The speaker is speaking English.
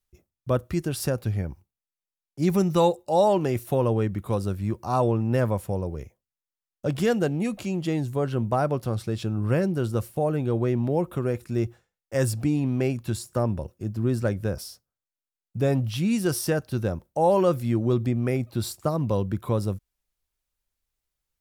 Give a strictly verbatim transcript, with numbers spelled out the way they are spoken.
But Peter said to him, "Even though all may fall away because of you, I will never fall away." Again, the New King James Version Bible translation renders the falling away more correctly as being made to stumble. It reads like this: "Then Jesus said to them, all of you will be made to stumble because of